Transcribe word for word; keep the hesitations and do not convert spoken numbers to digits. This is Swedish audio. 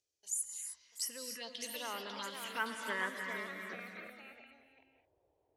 Tror du att Liberalernas chanser att